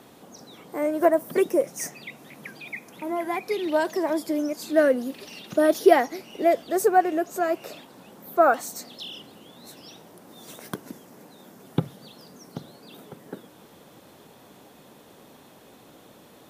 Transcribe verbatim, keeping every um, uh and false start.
and then you're going to flick it. I know that didn't work because I was doing it slowly, but here, let, this is what it looks like fast.